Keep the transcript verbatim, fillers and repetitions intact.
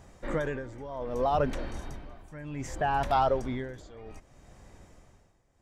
credit as well. A lot of friendly staff out over here, so